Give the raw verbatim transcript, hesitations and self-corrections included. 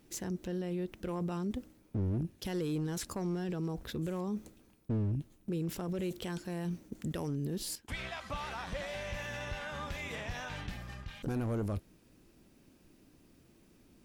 exempel är ju ett bra band. Mm. Kalinas kommer, de är också bra. Mm. Min favorit kanske är Donnus. Men har det varit